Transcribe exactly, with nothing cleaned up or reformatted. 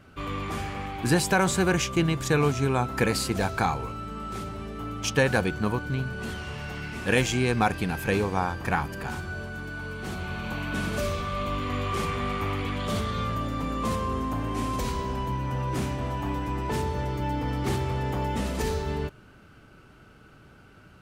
Ze staroseverštiny přeložila Cressida Kaul. Čte David Novotný, režie Martina Frejová, Krátka.